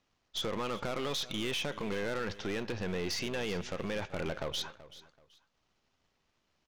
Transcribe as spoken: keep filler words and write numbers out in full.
Su hermano Carlos y ella congregaron estudiantes de medicina y enfermeras para la causa.